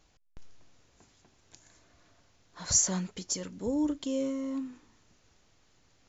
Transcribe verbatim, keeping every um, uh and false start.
а в санкт петербурге